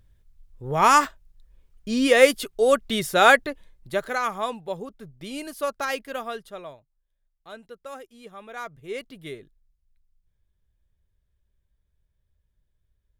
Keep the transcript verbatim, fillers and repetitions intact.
वाह! ई अछि O T shirt जकरा हम बहुत दिनसँ ताकि रहल छलहुँ। अन्ततः ई हमरा भेटि गेल।